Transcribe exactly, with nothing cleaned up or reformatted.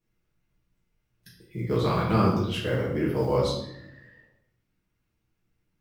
He goes on and on to describe how beautiful it was.